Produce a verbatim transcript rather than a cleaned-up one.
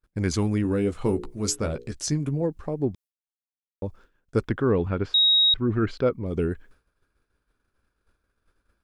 and his only ray of hope was that it seemed more probable that the girl had escaped through her stepmother.